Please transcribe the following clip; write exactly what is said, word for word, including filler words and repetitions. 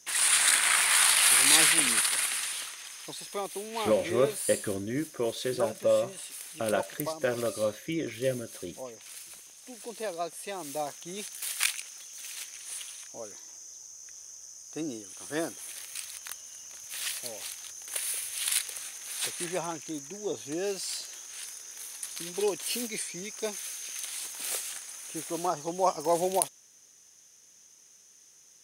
George est connu pour ses apports à la cristallographie géométrique. Tudo quanto é galho que você andar aqui, olha, tem ele, tá vendo? Ó, aqui já arranquei duas vezes, um brotinho que fica, que eu, agora vou mostrar.